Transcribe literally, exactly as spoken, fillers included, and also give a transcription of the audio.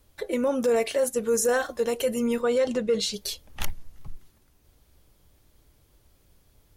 est membre de la classe des beaux-arts de l'Académie royale de Belgique.